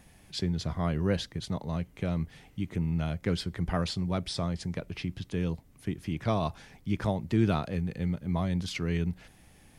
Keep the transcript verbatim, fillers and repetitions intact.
seen as a high risk. It's not like um, you can uh, go to a comparison website and get the cheapest deal for, for your car. You can't do that in, in, in my industry. And